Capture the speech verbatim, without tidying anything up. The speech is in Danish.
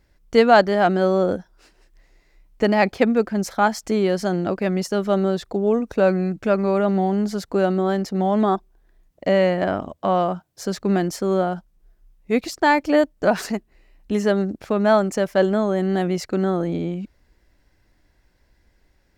det var det her med den her kæmpe kontrast i, og sådan, okay, men i stedet for at møde skole klokken, klokken otte om morgenen, så skulle jeg møde ind til morgenmad, øh, og så skulle man sidde og hyggesnakke lidt, og ligesom få maden til at falde ned, inden at vi skulle ned i